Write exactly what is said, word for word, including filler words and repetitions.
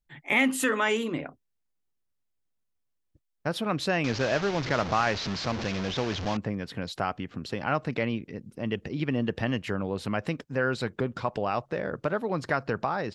Answer my email. That's what I'm saying, is that everyone's got a bias in something, and there's always one thing that's going to stop you from saying. I don't think any, and even independent journalism, I think there's a good couple out there, but everyone's got their bias.